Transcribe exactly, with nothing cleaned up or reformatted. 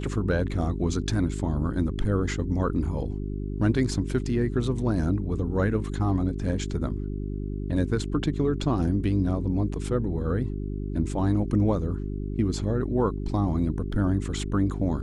Christopher Badcock was a tenant farmer in the parish of Martinhull, renting some fifty acres of land with a right of common attached to them. And at this particular time, being now the month of February, and fine open weather, he was hard at work plowing and preparing for spring corn.